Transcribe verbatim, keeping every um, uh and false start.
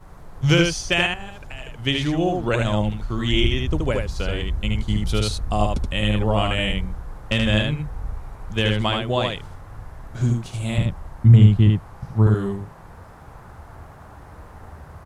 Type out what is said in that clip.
The staff at Visual Realm created the website and keeps us up and running. And then there's my wife, who can't make it through